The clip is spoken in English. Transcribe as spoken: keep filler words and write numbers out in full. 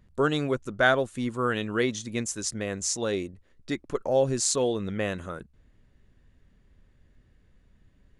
Burning with the battle fever and enraged against this man Slade, Dick put all his soul in the manhunt.